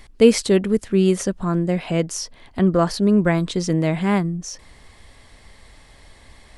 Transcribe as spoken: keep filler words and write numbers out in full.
They stood with wreaths upon their heads and blossoming branches in their hands.